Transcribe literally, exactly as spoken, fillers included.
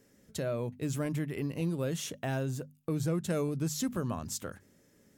Ozoto is rendered in English as Ozoto the Super Monster.